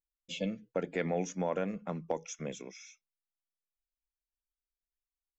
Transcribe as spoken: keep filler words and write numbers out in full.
perquè molts moren en pocs mesos.